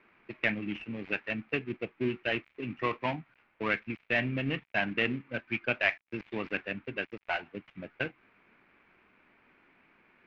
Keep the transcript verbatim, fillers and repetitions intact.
the cannulation was attempted with a full-type introtrom for at least ten minutes, and then a pre-cut access was attempted as a salvage method.